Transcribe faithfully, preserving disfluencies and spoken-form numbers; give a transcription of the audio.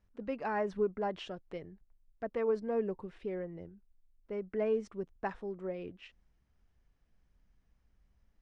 The big eyes were bloodshot then, but there was no look of fear in them. They blazed with baffled rage.